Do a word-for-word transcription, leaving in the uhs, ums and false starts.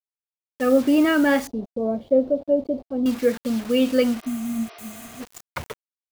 There will be no mercy for our sugar-coated, honey-dripping, wheedling